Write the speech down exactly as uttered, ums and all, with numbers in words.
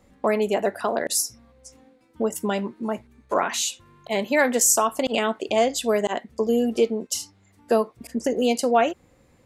or any of the other colors with my, my brush. And here I'm just softening out the edge where that blue didn't go completely into white.